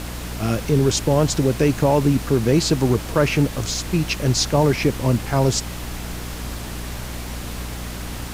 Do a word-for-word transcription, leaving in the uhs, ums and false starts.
uh, in response to what they call the pervasive repression of speech and scholarship on Palestine.